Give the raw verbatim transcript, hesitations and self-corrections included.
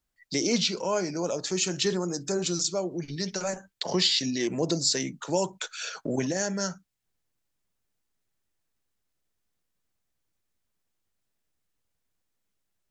لاي جي اي اللي هو الارتفيشال جينيرال انتليجنس بقى، واللي انت بقى تخش لموديل زي كروك ولاما.